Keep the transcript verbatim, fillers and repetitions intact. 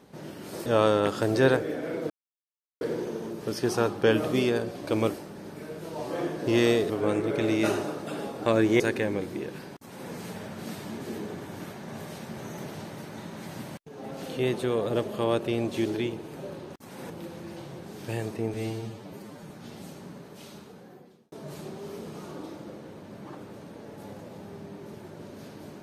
खंजर है, उसके साथ बेल्ट भी है, कमर ये बांधने के लिए, और ये कैमल भी है। ये जो अरब ख़वातीन ज्वेलरी पहनती थी,